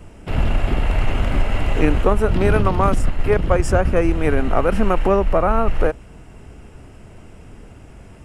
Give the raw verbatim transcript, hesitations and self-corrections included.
Entonces miren nomás qué paisaje ahí, miren, a ver si me puedo parar.